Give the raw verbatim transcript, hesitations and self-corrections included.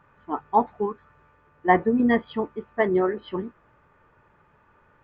entre autres, la domination espagnole sur l'Italie.